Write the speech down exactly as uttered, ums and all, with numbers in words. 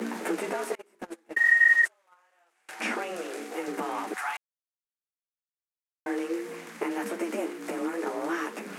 From two thousand eight to two thousand fifteen, a lot of training involved, learning, and that's what they did. They learned a lot.